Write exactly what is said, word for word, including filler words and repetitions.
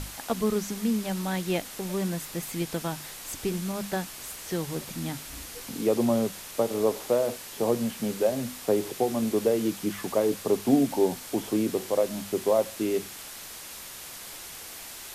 або розуміння має винести світова спільнота з цього дня? Я думаю, перш за все, сьогоднішній день – це і спомин людей, які шукають притулку у своїй безпорадній ситуації.